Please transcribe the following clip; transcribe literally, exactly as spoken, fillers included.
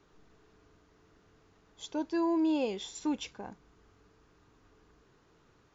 что ты умеешь сучка